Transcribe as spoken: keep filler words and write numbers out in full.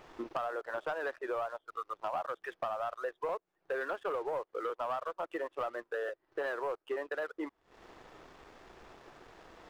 para lo que nos han elegido a nosotros los navarros, que es para darles voz, pero no solo voz. Los navarros no quieren solamente tener voz, quieren tener